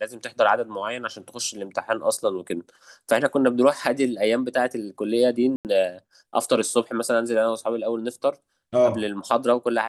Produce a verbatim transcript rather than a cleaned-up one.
لازم تحضر عدد معين عشان تخش الامتحان اصلا وكده. فاحنا كنا بنروح هذه الايام بتاعه الكليه دي، افطر الصبح مثلا، انزل انا واصحابي الاول نفطر اه قبل المحاضره وكل